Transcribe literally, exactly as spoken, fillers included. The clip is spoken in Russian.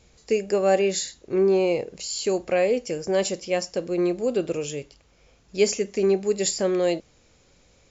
Ты говоришь мне все про этих, значит, я с тобой не буду дружить. Если ты не будешь со мной